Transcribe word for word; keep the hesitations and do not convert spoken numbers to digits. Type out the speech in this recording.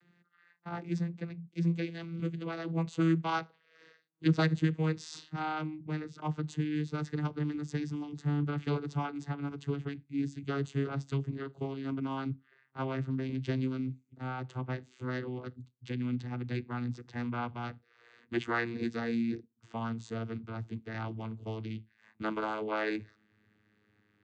uh, isn't getting isn't getting them moving the way they want to, but you'll take the two points um, when it's offered to you, so that's going to help them in the season long term. But I feel like the Titans have another two or three years to go to. I still think they're a quality number nine away from being a genuine uh, top eight threat or a genuine to have a deep run in September. But Mitch Raiden is a fine servant, but I think they are one quality number nine away